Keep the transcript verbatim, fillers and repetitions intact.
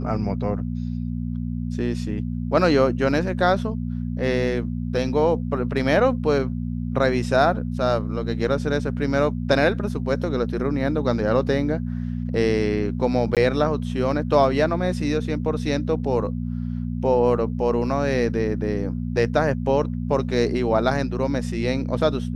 al motor. Sí, sí. Bueno, yo, yo en ese caso eh, tengo, pr- primero, pues revisar, o sea, lo que quiero hacer es, es primero tener el presupuesto que lo estoy reuniendo cuando ya lo tenga, eh, como ver las opciones. Todavía no me he decidido cien por ciento por, por, por uno de, de, de, de estas Sport, porque igual las Enduro me siguen, o sea, tú,